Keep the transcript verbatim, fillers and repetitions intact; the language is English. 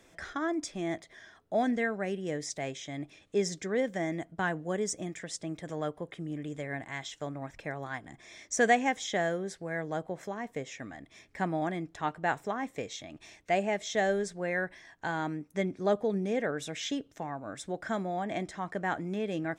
Content on their radio station is driven by what is interesting to the local community there in Asheville, North Carolina. So they have shows where local fly fishermen come on and talk about fly fishing. They have shows where um, the local knitters or sheep farmers will come on and talk about knitting, or